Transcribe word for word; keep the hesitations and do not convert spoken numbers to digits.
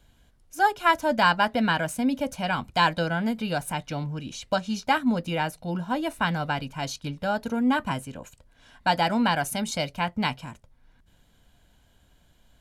زاک حتی دعوت به مراسمی که ترامپ در دوران ریاست جمهوریش با هجده مدیر از غول‌های فناوری تشکیل داد رو نپذیرفت و در اون مراسم شرکت نکرد.